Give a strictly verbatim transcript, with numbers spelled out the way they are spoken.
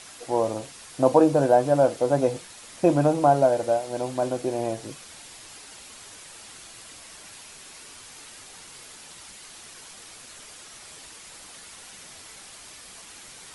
por, no por intolerancia a la lactosa, que sí, menos mal, la verdad, menos mal no tienes eso.